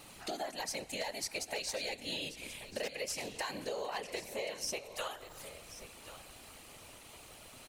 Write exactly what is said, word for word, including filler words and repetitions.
todas las entidades que estáis hoy aquí representando al tercer sector.